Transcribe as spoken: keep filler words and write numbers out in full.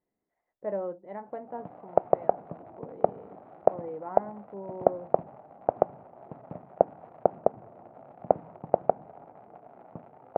Pero eran cuentas como feas, tipo de, o de bancos.